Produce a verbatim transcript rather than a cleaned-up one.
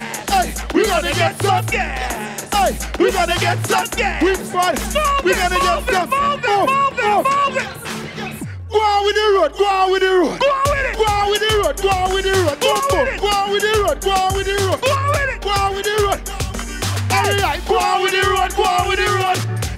Hey, we gonna get some gas. Hey, we gonna get some gas. Which one? We gonna get some. Move it, move it, move it. Go on with the road, go on with the road. Go on with it. Go on with the road, go on with the road. Go on with it. Go on with the road, go on with the road. Go on with it. Go on with the road. Alright, go on with the road, go on with the road.